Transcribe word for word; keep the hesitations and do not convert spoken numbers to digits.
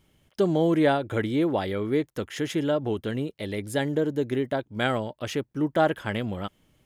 सप्त मौर्या घडये वायव्येक तक्षशिला भोंवतणी अलेक्झांडर द ग्रेटाक मेळ्ळो अशें प्लुटार्क हाणें म्हळां.